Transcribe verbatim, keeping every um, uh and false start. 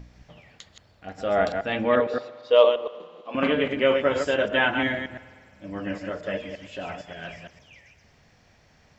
That's all right. That thing works. So I'm going to go get the GoPro set up down here, and we're going to start taking some shots, guys.